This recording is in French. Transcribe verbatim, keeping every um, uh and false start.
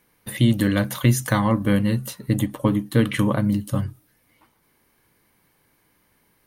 Fille de l'actrice Carol Burnett et du producteur Joe Hamilton.